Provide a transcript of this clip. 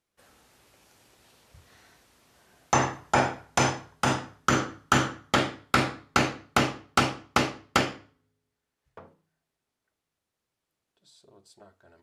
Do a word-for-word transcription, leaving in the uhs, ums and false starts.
Just so it's not going to